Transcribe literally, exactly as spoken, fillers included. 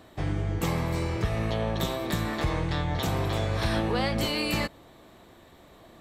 Where do you